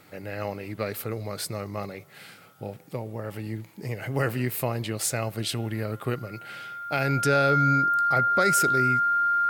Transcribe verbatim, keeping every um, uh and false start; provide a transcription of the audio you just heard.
and now on eBay for almost no money, or, or wherever you you know wherever you find your salvaged audio equipment. And um, I basically